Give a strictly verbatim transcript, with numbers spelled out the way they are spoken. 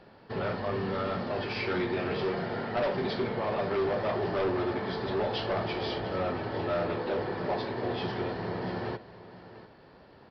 I'll, uh, I'll just show you the end result. I don't think it's going to come out that very well, that well really, because there's a lot of scratches um, on there, and I don't think the plastic polish is going to